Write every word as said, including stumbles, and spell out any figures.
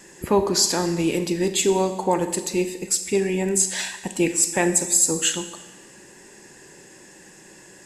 focused on the individual qualitative experience at the expense of social.